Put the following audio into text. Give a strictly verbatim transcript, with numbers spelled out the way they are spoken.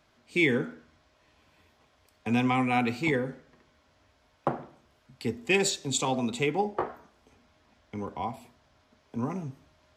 here, and then mount it onto here. Get this installed on the table, and we're off and running.